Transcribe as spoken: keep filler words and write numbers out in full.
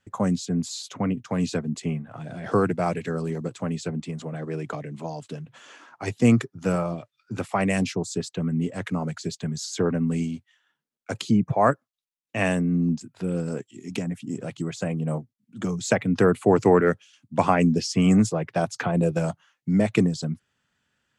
Bitcoin since twenty seventeen. I, I heard about it earlier, but twenty seventeen is when I really got involved. And I think the the financial system and the economic system is certainly a key part. And the again, if you like you were saying, you know, go second, third, fourth order behind the scenes, like that's kind of the mechanism.